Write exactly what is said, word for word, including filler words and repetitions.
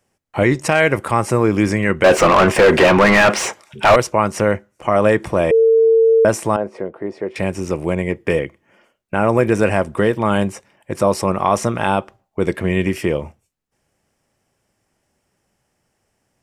Are you tired of constantly losing your bets on unfair gambling apps? Our sponsor, Parlay Play, best lines to increase your chances of winning it big. Not only does it have great lines, it's also an awesome app with a community feel.